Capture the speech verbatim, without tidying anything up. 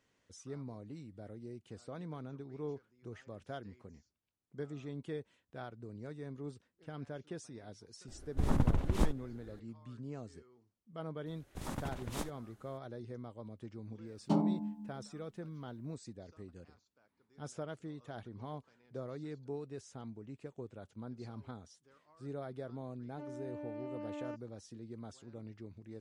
سی مالی برای کسانی مانند او رو دشوارتر می‌کنه. به ویژه اینکه در دنیای امروز کمتر کسی از سیستم مالی بین‌المللی بی‌نیازه. بنابراین تحریم‌های آمریکا علیه مقامات جمهوری اسلامی تأثیرات ملموسی در پی داره. از طرفی تحریم‌ها دارای بعد سمبولیک قدرتمندی هم هست، زیرا اگر ما نقض حقوق بشر به وسیله مسئولان جمهوری